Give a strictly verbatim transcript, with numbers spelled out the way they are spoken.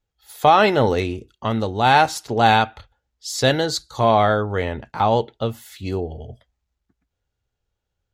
Finally, on the last lap, Senna's car ran out of fuel.